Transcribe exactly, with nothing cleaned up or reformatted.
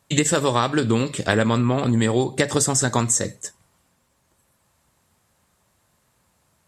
Avis défavorable donc à l'amendement numéro quatre cent cinquante-sept.